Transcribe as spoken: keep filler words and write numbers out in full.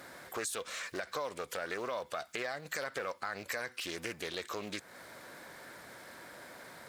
Questo l'accordo tra l'Europa e Ankara, però Ankara chiede delle condizioni.